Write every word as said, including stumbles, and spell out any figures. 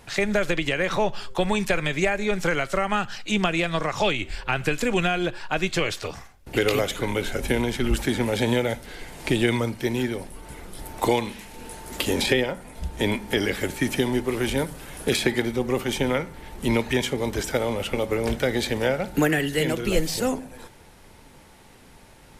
Agendas de Villarejo como intermediario entre la trama y Mariano Rajoy. Ante el tribunal ha dicho esto. Pero las conversaciones, ilustrísima señora, que yo he mantenido con quien sea en el ejercicio de mi profesión es secreto profesional y no pienso contestar a una sola pregunta que se me haga. Bueno, el de no pienso...